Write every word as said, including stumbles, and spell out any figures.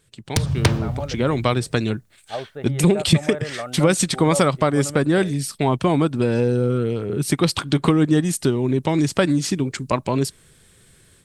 qui pensent que au Portugal, on parle espagnol. Donc, tu vois, si tu commences à leur parler espagnol, ils seront un peu en mode, bah, euh, c'est quoi ce truc de colonialiste? On n'est pas en Espagne ici, donc tu me parles pas en espagnol.